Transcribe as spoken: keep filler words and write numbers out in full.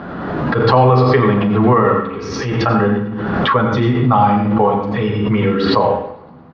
The tallest building in the world is eight hundred twenty-nine point eight meters tall.